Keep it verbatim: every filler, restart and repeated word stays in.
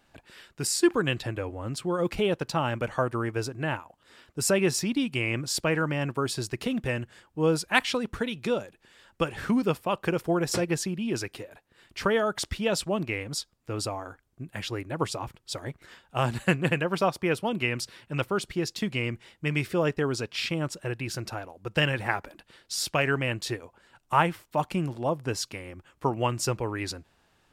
The Super Nintendo ones were okay at the time, but hard to revisit now. The Sega C D game, Spider-Man versus the Kingpin, was actually pretty good. But who the fuck could afford a Sega C D as a kid? Treyarch's P S one games, those are actually Neversoft, sorry, uh, Neversoft's P S one games and the first P S two game made me feel like there was a chance at a decent title. But then it happened. Spider-Man two. I fucking love this game for one simple reason.